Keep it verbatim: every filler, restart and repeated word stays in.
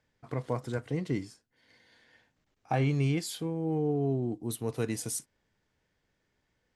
a proposta de aprendiz. Aí nisso, os motoristas